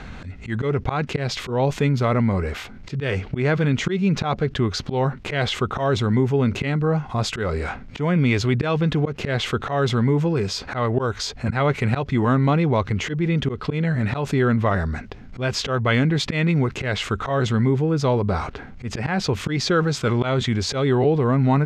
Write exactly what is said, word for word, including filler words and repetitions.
your go-to podcast for all things automotive. Today, we have an intriguing topic to explore: Cash for Cars removal in Canberra, Australia. Join me as we delve into what Cash for Cars removal is, how it works, and how it can help you earn money while contributing to a cleaner and healthier environment. Let's start by understanding what Cash for Cars removal is all about. It's a hassle-free service that allows you to sell your old or unwanted